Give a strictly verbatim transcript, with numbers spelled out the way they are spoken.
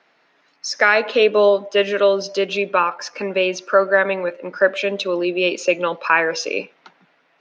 Sky Cable Digital's Digibox conveys programming with encryption to alleviate signal piracy.